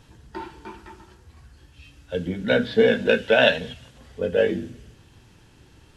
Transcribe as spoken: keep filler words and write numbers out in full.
I did not say at that time, but I